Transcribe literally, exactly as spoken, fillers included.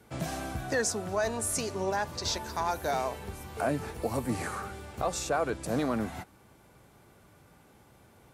There's one seat left to Chicago. I love you. I'll shout it to anyone who